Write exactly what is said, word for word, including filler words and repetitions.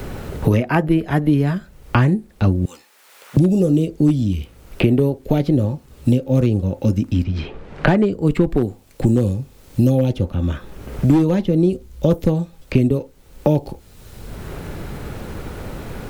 We adhi adhiya an awuon. Gugno ne oyie kendo kwachno ne oringo odhi irji. Kane ochopo kuno nowacho kama. Dwe wacho ni otho kendo ok